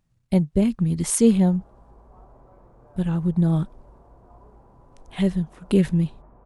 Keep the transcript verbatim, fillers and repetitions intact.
and begged me to see him, but I would not. Heaven forgive me.